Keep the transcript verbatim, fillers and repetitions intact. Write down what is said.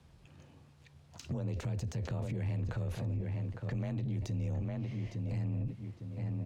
when they tried to take off your handcuff and commanded you to kneel, and and